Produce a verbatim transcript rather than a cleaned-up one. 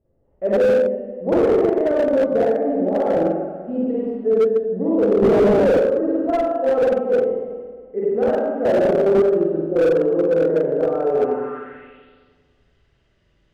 And then, Mordecai doesn't know exactly why he thinks this ruling is not good. This is not what he did. It's not because the word is important, we're going to die.